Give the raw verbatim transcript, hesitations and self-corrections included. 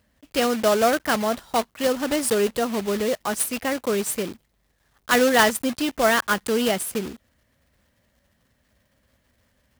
তেওঁ দলৰ কামত সক্ৰিয়ভাৱে জড়িত হ'বলৈ অস্বীকাৰ কৰিছিল আৰু ৰাজনীতিৰ পৰা আঁতৰি আছিল।